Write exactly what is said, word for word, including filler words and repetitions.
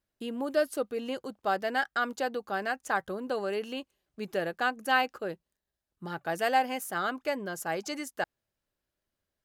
ही मुदत सोंपिल्लीं उत्पादनां आमच्या दुकानांत सांठोवन दवरिल्लीं वितरकांक जाय खंय. म्हाका जाल्यार हें सामकें नसायेचें दिसता.